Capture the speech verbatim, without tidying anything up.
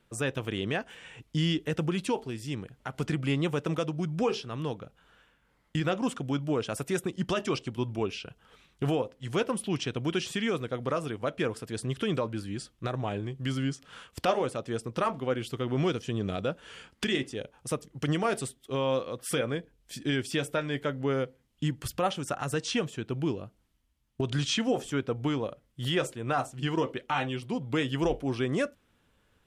за это время, и это были теплые зимы, а потребление в этом году будет больше намного. И нагрузка будет больше, а, соответственно, и платежки будут больше. Вот. И в этом случае это будет очень серьезный как бы разрыв. Во-первых, соответственно, никто не дал безвиз, нормальный безвиз. Второе, соответственно, Трамп говорит, что как бы ему это все не надо. Третье, поднимаются э, цены, все остальные как бы... И спрашивается, а зачем все это было? Вот для чего все это было, если нас в Европе, а, не ждут, б, Европы уже нет?